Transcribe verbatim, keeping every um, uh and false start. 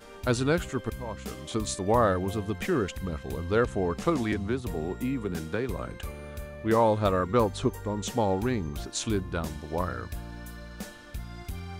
As an extra precaution, since the wire was of the purest metal and therefore totally invisible even in daylight, we all had our belts hooked on small rings that slid down the wire.